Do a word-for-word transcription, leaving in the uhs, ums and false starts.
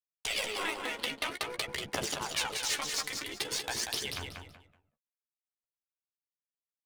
Die Gemeinde liegt auf dem Gebiet des Landschaftsschutzgebietes Westlinien.